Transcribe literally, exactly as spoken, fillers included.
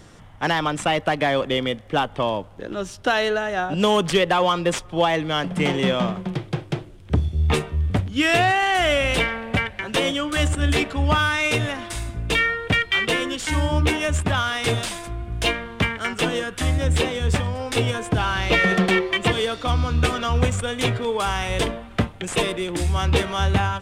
And I'm on sight a guy out there made flat up. You're no styler, yeah. No dread, that one they spoil me and tell you. Yeah! And then you waste a little while. And then you show me your style. And so you think you say you show me your style. And so you come on down and waste a little while. Me say the woman them a laugh.